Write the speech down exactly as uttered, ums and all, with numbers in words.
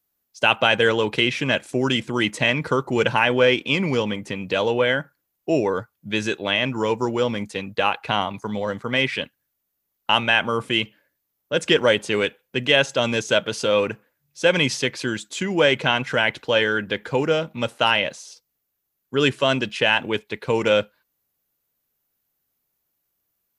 Stop by their location at forty-three ten Kirkwood Highway in Wilmington, Delaware, or visit land rover wilmington dot com for more information. I'm Matt Murphy. Let's get right to it. The guest on this episode, seventy-sixers two-way contract player Dakota Mathias. Really fun to chat with Dakota.